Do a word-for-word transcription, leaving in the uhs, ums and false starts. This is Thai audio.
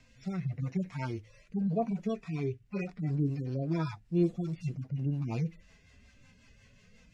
ชาติแห่งประเทศไทยถึงว่าประเทศไทยได้รับการยืนยันแล้วว่ามีความเสี่ยงต่อแผ่นดินไหว